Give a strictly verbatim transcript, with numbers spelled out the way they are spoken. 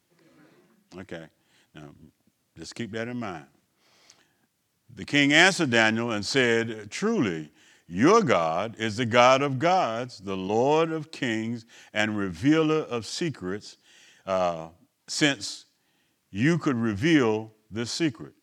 Okay. Now, just keep that in mind. The king answered Daniel and said, truly, your God is the God of gods, the Lord of kings, and revealer of secrets, uh, since you could reveal this secret.